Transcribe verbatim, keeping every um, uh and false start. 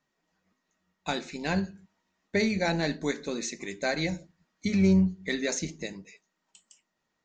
Al final, Pei gana el puesto de secretaria y Lin el de asistente.